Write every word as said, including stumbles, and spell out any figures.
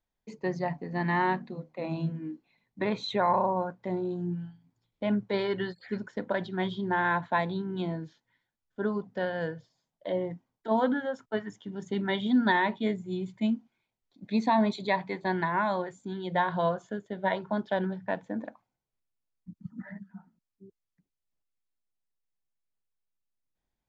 de artesanato, tem brechó, tem temperos, tudo que você pode imaginar, farinhas, frutas, é, todas as coisas que você imaginar que existem, principalmente de artesanal, assim, e da roça, você vai encontrar no Mercado Central.